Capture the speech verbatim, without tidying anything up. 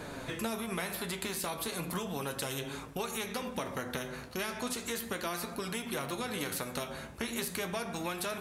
जितना भी men's physique के हिसाब से इम्प्रूव होना चाहिए वो एकदम परफेक्ट है। तो यहाँ कुछ इस प्रकार से कुलदीप यादव का रिएक्शन था। फिर इसके बाद भुवन चार